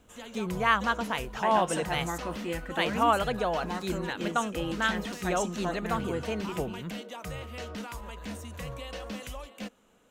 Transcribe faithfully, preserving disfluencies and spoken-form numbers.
กินยากมากก็ใส่ท่อไปเลยแม่ใส่ท่อแล้วก็หยอดกินอ่ะไม่ต้องนั่งเคี้ยวกินและไม่ต้องเห็นเส้นผม